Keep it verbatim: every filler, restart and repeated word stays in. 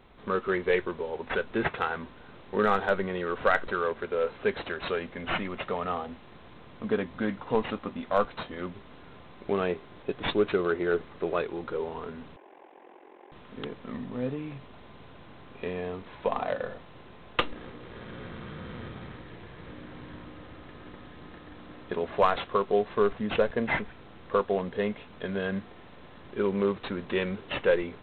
mercury vapor bulb, except this time we're not having any refractor over the fixture, so you can see what's going on. I'll get a good close-up of the arc tube. When I hit the switch over here, the light will go on. Okay, I'm ready, and fire. It'll flash purple for a few seconds, purple and pink, and then it'll move to a dim, steady